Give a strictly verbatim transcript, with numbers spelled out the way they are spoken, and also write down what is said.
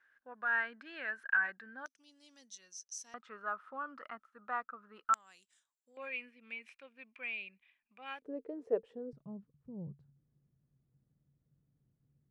For by ideas I do not mean images such as are formed at the back of the eye or in the midst of the brain, but the conceptions of thought.